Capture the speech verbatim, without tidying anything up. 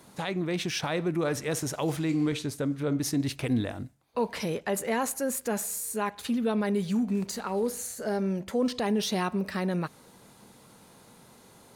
zeigen, welche Scheibe du als erstes auflegen möchtest, damit wir ein bisschen dich kennenlernen. Okay, als erstes, das sagt viel über meine Jugend aus, ähm, Tonsteine, Scherben, keine Macht.